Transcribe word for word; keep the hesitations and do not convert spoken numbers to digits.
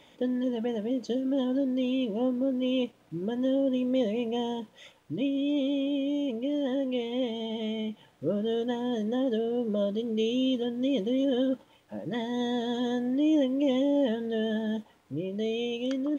나도 뭐든지 던지도 하나님은 니네게